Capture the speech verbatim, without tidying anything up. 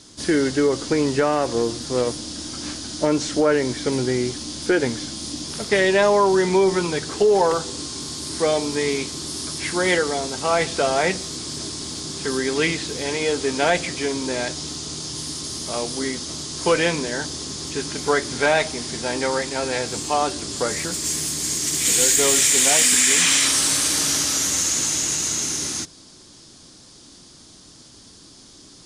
to do a clean job of uh, unsweating some of the fittings. Okay, now we're removing the core from the Schrader on the high side to release any of the nitrogen that uh, we put in there, just to break the vacuum, because I know right now that has a positive pressure. So there goes the nitrogen.